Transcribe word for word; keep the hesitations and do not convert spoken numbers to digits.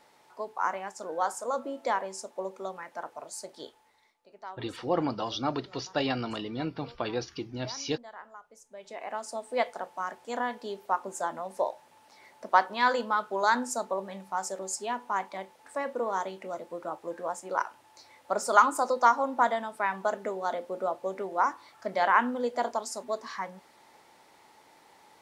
area seluas lebih dari sepuluh kilometer persegi. Реформа должна быть постоянным элементом в повестке дня всех. Kendaraan lapis baja era Soviet terparkir di Vakzhanovo, tepatnya lima bulan sebelum invasi Rusia pada Februari dua ribu dua puluh dua silam. Berselang satu tahun pada November dua ribu dua puluh dua, kendaraan militer tersebut hanya